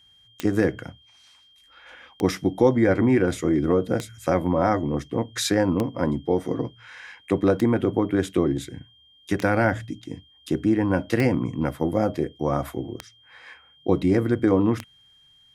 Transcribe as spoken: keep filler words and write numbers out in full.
Και δέκα. Ώσπου κόμπει αρμύρας ο υδρότας, θαύμα άγνωστο, ξένο, ανυπόφορο, το πλατή μέτωπό του εστόλισε και ταράχτηκε και πήρε να τρέμει, να φοβάται ο άφοβος, ότι έβλεπε ο νους